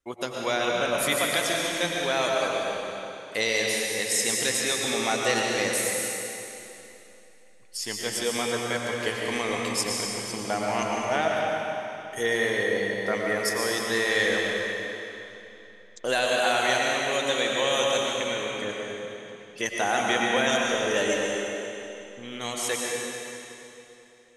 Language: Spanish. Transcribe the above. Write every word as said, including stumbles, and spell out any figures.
gusta jugar, bueno, FIFA casi nunca he jugado, pero es- es- siempre he sido como más del PES. Siempre he sido más del PES porque es como lo que siempre acostumbramos a jugar. Eh, también soy de... la- Había unos juegos de béisbol también que, me, que, que estaban bien buenos, pero de ahí no sé.